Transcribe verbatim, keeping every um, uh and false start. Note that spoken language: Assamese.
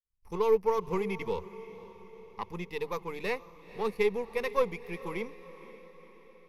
ফুলৰ ওপৰত ভৰি নিদিব। আপুনি তেনেকুৱা কৰিলে মই সেইবোৰ কেনেকৈ বিক্ৰী কৰিম?